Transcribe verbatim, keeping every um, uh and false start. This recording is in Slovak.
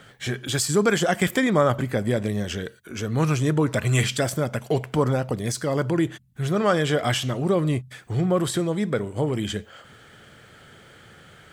Že, že si zoberieš, že aké vtedy mal napríklad vyjadrenia, že, že možno že neboli tak nešťastné a tak odporné ako dneska, ale boli že normálne, že až na úrovni humoru silno výberu. Hovorí, že